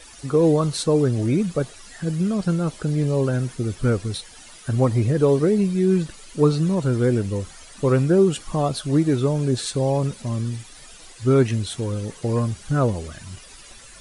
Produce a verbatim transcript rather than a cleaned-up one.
go on sowing wheat, but had not enough communal land for the purpose, and what he had already used was not available, for in those parts wheat is only sown on virgin soil or on fallow land.